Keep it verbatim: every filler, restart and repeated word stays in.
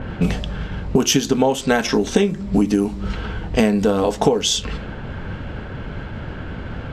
which is the most natural thing we do. And uh, of course,